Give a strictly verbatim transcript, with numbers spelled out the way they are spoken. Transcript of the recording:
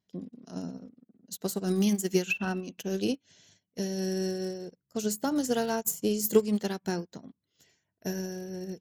takim e, sposobem między wierszami, czyli e, korzystamy z relacji z drugim terapeutą. E,